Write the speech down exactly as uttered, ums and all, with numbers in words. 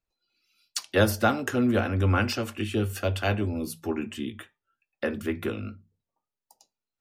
Erst dann können wir eine gemeinschaftliche Verteidigungspolitik entwickeln.